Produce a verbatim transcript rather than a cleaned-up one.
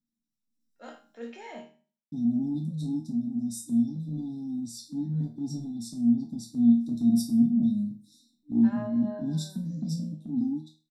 Ah, por quê? Eu não lembro direito o nome da história, mas foi uma coisa relacionada com as totalidades comuns. Eu acho que é uma coisa muito política.